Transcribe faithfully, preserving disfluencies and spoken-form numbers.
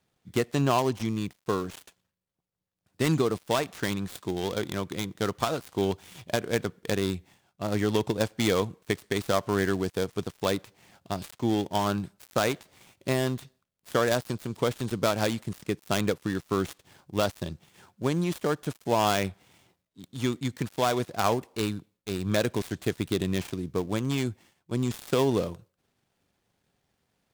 Get the knowledge you need first. Then go to flight training school, uh, you know, and go to pilot school at, at a, at a uh, your local F B O, fixed base operator with a with a flight uh, school on site, and start asking some questions about how you can get signed up for your first lesson. When you start to fly, you you can fly without a, a medical certificate initially, but when you when you solo,